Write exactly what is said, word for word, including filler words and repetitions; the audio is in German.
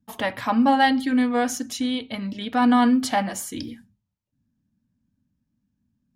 auf der Cumberland University in Lebanon, Tennessee.